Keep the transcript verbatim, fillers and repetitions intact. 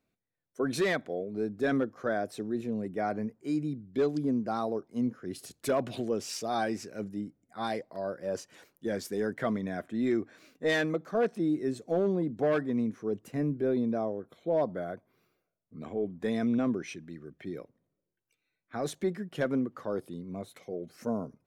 For example, the Democrats originally got an eighty billion dollars increase to double the size of the I R S. Yes, they are coming after you. And McCarthy is only bargaining for a ten billion dollars clawback, and the whole damn number should be repealed. House Speaker Kevin McCarthy must hold firm.